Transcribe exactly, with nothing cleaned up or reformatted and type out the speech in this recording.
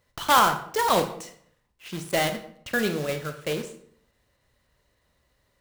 Pa, don't, she said, turning away her face.